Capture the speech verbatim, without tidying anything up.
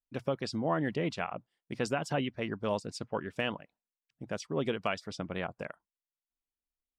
to focus more on your day job because that's how you pay your bills and support your family. I think that's really good advice for somebody out there.